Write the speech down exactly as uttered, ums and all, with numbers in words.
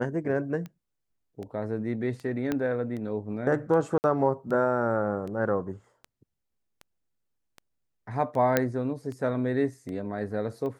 Perde grande, né? Por causa de besteirinha dela de novo, O que é que né? tu achou da morte da Nairobi? Rapaz, eu não sei se ela merecia, mas ela sofreu.